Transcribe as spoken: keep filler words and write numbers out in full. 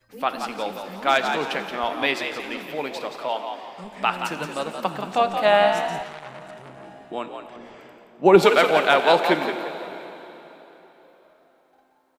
Fantasy Golf. Guys, go check them out. Amazing company, four links dot com. Back to the motherfucking podcast. One. What is up, everyone? Uh, welcome.